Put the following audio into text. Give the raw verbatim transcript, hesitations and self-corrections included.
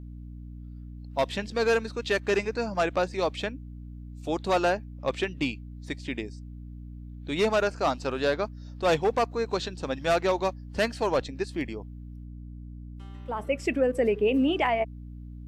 Options में अगर हम इसको चेक करेंगे तो हमारे पास ये ऑप्शन फोर्थ वाला है, ऑप्शन डी सिक्सटी डेज। तो ये हमारा इसका आंसर हो जाएगा। तो आई होप आपको ये क्वेश्चन समझ में आ गया होगा। Thanks for watching this video. Class six से ट्वेल्थ से लेके नीट आया